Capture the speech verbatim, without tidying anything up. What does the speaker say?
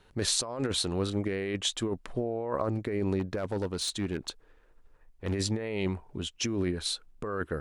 Miss Saunderson was engaged to a poor, ungainly devil of a student, and his name was Julius Berger.